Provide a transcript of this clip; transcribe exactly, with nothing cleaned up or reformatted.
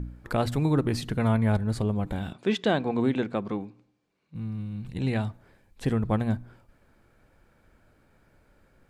Cost உங்கள் கூட பேசிகிட்டு இருக்கேன், நான் யாருன்னு சொல்ல மாட்டேன். ஃபிஷ் டேங்க் உங்கள் வீட்டில் இருக்கா ப்ரோ? இல்லையா? சரி ஒன்று பண்ணுங்கள்,